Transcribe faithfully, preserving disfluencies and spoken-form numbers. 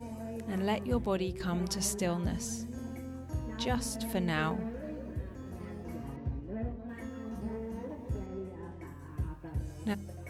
and let your body come to stillness, just for now. Now